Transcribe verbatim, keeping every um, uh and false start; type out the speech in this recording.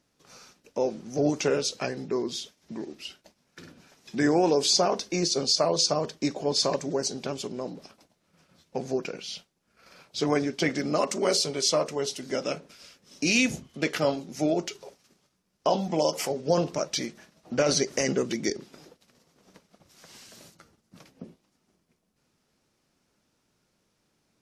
of voters are in those groups. The whole of Southeast and South-South equals Southwest in terms of number of voters. So when you take the Northwest and the Southwest together, if they can vote en bloc for one party, that's the end of the game.